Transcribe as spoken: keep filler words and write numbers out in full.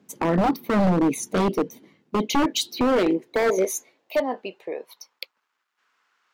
are not formally stated, the Church-Turing thesis cannot be proved.